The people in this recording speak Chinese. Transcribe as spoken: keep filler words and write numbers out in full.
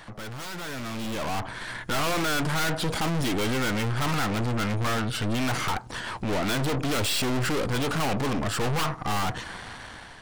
摆摊大家能理解吧？然后呢，他就他们几个就在那，他们两个就在那块使劲的喊，我呢就比较羞涩，他就看我不怎么说话啊。